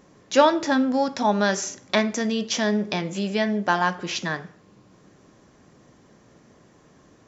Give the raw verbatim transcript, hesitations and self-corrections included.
John Turnbull Thomson, Anthony Chen and Vivian Balakrishnan.